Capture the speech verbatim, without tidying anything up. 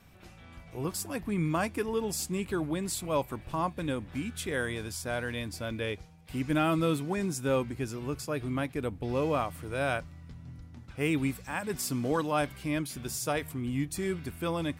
Looks like we might get a little sneaker wind swell for Pompano Beach area this Saturday and Sunday. Keep an eye on those winds though, because it looks like we might get a blowout for that. Hey, we've added some more live cams to the site from YouTube to fill in a